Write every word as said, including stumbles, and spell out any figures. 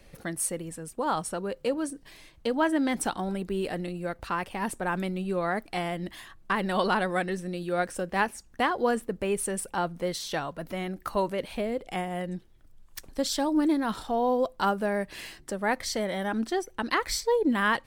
different cities as well. So it, it was, it wasn't meant to only be a New York podcast, but I'm in New York and I know a lot of runners in New York. So that's, that was the basis of this show. But then COVID hit and the show went in a whole other direction. And I'm just, I'm actually not